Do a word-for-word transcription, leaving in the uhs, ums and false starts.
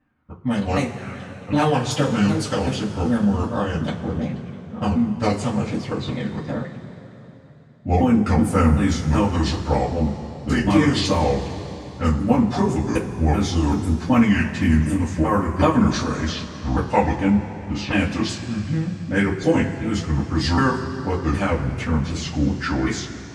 my life. Now I want to start my own scholarship program where I end up living. Um, that's how much it's resonated with Eric. Low-income families know there's a problem they want to solve. And one proof of it was uh, in twenty eighteen in the Florida governor's race, the Republican DeSantis mm-hmm. made a point he was going to preserve what they have in terms of school choice